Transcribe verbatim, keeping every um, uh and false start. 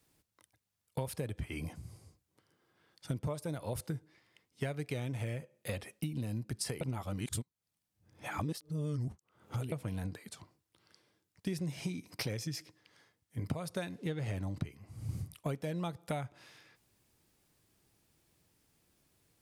Ofte er det penge. Så en påstand er ofte, jeg vil gerne have, at en eller anden betaler den aramikso. Hermest noget nu. Holder for en eller anden dato. Det er sådan helt klassisk en påstand, jeg vil have nogle penge. Og i Danmark, der